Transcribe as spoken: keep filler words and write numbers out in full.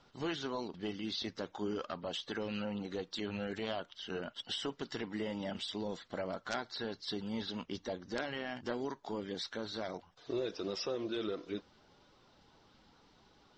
вызвал в Тбилиси такую обостренную негативную реакцию с употреблением слов «провокация», «цинизм» и так далее, Дауркове сказал: «Знаете, на самом деле